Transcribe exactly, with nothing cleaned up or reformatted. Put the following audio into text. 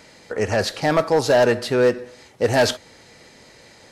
It has chemicals added to it. It has